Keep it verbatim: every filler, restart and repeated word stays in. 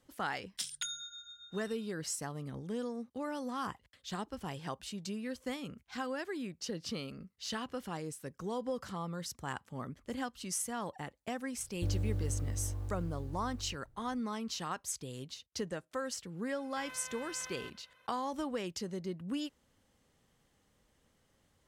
Whether you're selling a little or a lot, Shopify helps you do your thing, however you cha-ching. Shopify is the global commerce platform that helps you sell at every stage of your business. From the launch your online shop stage to the first real-life store stage, all the way to the did we